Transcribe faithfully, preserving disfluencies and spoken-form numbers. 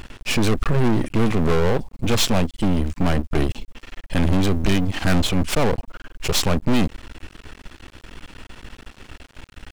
She's a pretty little girl, just like Eve might be, and he's a big, handsome fellow, just like me.